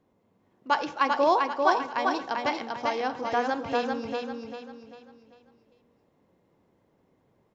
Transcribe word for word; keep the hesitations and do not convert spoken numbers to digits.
But if I go, I go what if I meet a bad employer who doesn't pay me?